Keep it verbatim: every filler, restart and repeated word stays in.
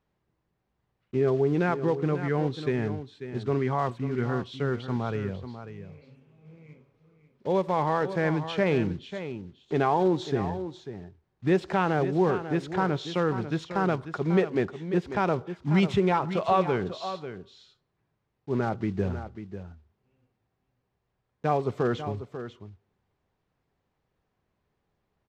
You know, when you're not broken over your own sin, it's going to be hard for you to hurt, serve somebody else. Or if our hearts haven't changed in our own sin, this kind of work, this kind of service, this kind of commitment, this kind of reaching out to others will not be done. That was the first one.